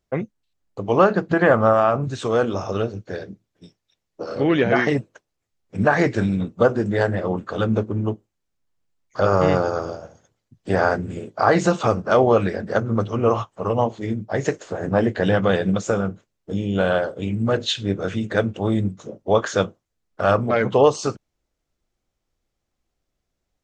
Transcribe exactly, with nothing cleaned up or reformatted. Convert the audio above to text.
طب والله يا كابتن، انا عندي سؤال لحضرتك يعني. قول يا من حبيبي. ناحيه من ناحيه البدل يعني او الكلام ده كله. مم. آه يعني عايز افهم الاول، يعني قبل ما تقول لي روح قررنا فين، عايزك تفهمها لي كلعبه. يعني مثلا ال- الماتش بيبقى فيه كام بوينت واكسب؟ آه ايوه. متوسط